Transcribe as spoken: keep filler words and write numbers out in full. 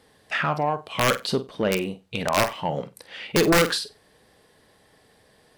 have our part to play in our home. It works